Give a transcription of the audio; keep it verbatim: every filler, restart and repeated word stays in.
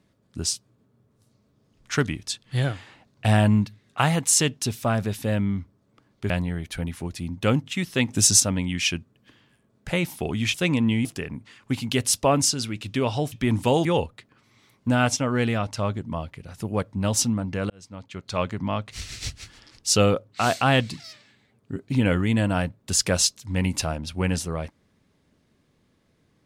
this tribute. Yeah. And I had said to five F M in January of twenty fourteen, don't you think this is something you should pay for? You should think in New York. We could get sponsors. We could do a whole be involved in New York. No, it's not really our target market. I thought, what, Nelson Mandela is not your target market? So I, I had, you know, Rena and I discussed many times when is the right